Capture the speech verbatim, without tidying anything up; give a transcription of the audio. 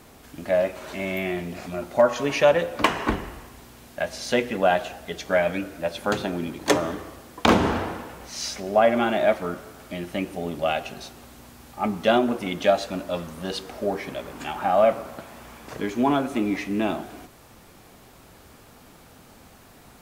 Okay, and I'm going to partially shut it. That's the safety latch. It's grabbing. That's the first thing we need to confirm. Slight amount of effort and the thing fully latches. I'm done with the adjustment of this portion of it. Now, however, there's one other thing you should know.